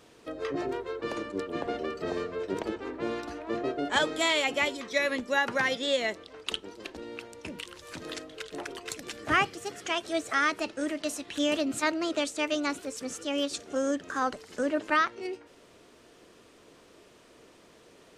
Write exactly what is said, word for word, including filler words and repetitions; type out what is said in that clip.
Okay, I got your German grub right here. Bart, does it strike you as odd that Uter disappeared and suddenly they're serving us this mysterious food called Uterbraten?